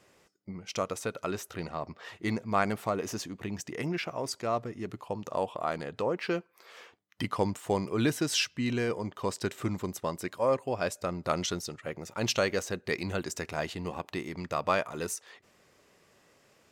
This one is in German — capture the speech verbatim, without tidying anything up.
im Starter-Set alles drin haben. In meinem Fall ist es übrigens die englische Ausgabe. Ihr bekommt auch eine deutsche. Die kommt von Ulysses Spiele und kostet fünfundzwanzig Euro, heißt dann Dungeons and Dragons Einsteiger-Set. Der Inhalt ist der gleiche, nur habt ihr eben dabei alles